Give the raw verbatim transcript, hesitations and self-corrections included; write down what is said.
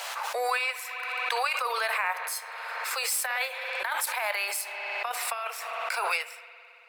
Ŵydd, dwy bowler het, phwysau, nant peris, bodffordd, cywydd.